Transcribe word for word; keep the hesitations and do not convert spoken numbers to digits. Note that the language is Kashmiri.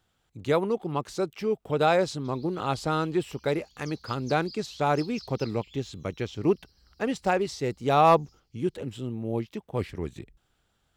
گٮ۪ونُک مقصد چھُ خۄدایَس منٛگُن آسان زِ سُہ کرِ اَمہِ خاندان کِس ساروِی کھۄتہٕ لۄکٹِس بچس رُت، أمِس تھاوِ صحت یاب یُتھ أمۍ سٕنٛز موج تہِ خۄش روزِ۔